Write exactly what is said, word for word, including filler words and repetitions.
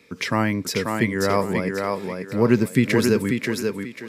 We're trying to trying figure, to out, figure like, out like what are the features, are that, the we, features that we